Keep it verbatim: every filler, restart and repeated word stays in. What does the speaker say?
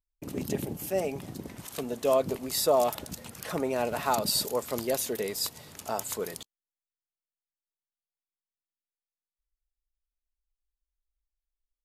A different thing from the dog that we saw coming out of the house or from yesterday's uh, footage.